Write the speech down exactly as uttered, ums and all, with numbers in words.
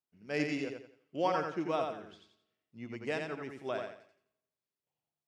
maybe one or two others, and you begin to reflect,